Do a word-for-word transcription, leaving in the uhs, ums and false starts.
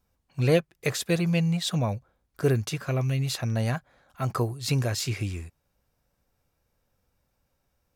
लेब एक्सपेरिमेन्टनि समाव गोरोन्थि खालामनायनि सान्नाया आंखौ जिंगा सिहोयो।